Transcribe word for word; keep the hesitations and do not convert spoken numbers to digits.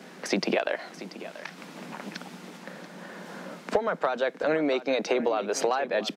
together. together. For my project, I'm going to be making a table out of this live edge